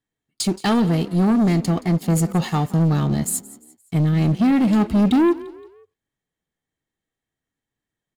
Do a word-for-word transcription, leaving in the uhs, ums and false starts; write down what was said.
to elevate your mental and physical health and wellness. And I am here to help you do